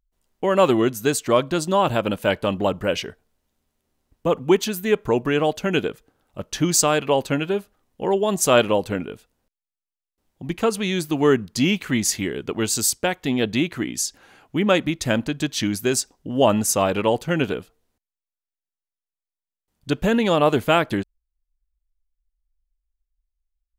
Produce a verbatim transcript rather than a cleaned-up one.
Or in other words, this drug does not have an effect on blood pressure. But which is the appropriate alternative? A two-sided alternative or a one-sided alternative? Well, because we use the word decrease here, that we're suspecting a decrease, we might be tempted to choose this one-sided alternative. Depending on other factors,